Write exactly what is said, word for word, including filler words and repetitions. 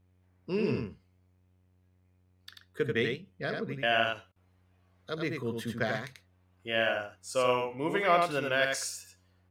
Mm. Could be. Yeah, that would be, yeah. That'd be a cool two-pack. Yeah. So moving on to the next